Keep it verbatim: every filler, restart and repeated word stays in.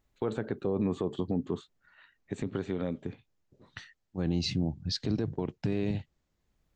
fuerza que todos nosotros juntos. Es impresionante. Buenísimo. Es que el deporte